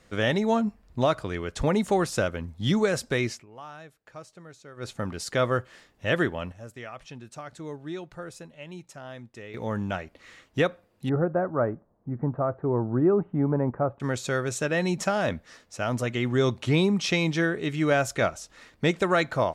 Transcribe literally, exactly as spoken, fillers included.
of anyone? Luckily, with twenty-four seven U S-based live customer service from Discover, everyone has the option to talk to a real person anytime, day or night. Yep, you heard that right. You can talk to a real human in customer service at any time. Sounds like a real game changer if you ask us. Make the right call.